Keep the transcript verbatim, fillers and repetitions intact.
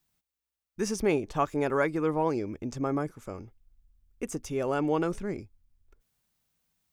This is me talking at a regular volume into my microphone. It's a T L M one oh three.